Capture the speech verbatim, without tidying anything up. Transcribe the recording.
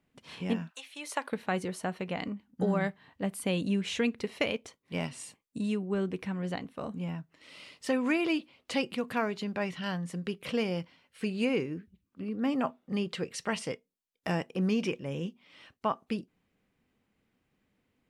Yeah. And if you sacrifice yourself again, mm. or let's say you shrink to fit, yes, you will become resentful. Yeah. So really take your courage in both hands and be clear for you. You may not need to express it uh, immediately, but be